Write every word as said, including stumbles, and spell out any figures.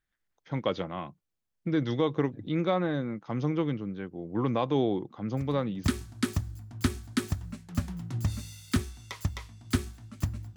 평가잖아. 근데 누가 그렇게 인간은 감성적인 존재고 물론 나도 감성보다는 이